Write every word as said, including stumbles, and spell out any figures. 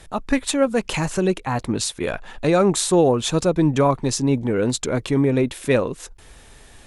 A picture of the Catholic atmosphere, a young soul shut up in darkness and ignorance to accumulate filth.